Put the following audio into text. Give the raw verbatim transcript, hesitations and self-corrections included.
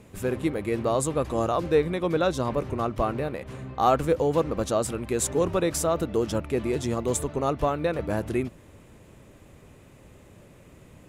फिरकी में गेंदबाजों का कोहराम देखने को मिला, जहां पर कुणाल पांड्या ने आठवें ओवर में पचास रन के स्कोर पर एक साथ दो झटके दिए। जी हां दोस्तों, कुणाल पांड्या ने बेहतरीन